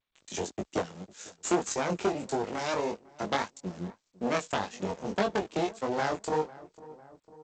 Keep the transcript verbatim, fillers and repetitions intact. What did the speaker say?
ci aspettiamo, forse anche ritornare a Batman non è facile, un po' perché fra l'altro